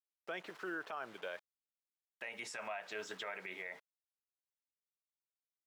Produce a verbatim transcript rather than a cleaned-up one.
Thank you for your time today. Thank you so much. It was a joy to be here.